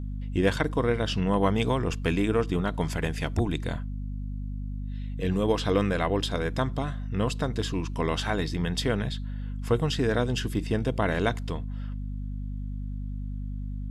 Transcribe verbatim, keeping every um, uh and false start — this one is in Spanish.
y dejar correr a su nuevo amigo los peligros de una conferencia pública. El nuevo salón de la Bolsa de Tampa, no obstante sus colosales dimensiones, fue considerado insuficiente para el acto,